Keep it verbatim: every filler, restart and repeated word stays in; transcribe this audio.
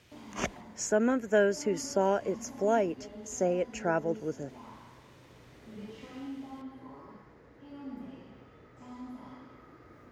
Some of those who saw its flight say it traveled with it.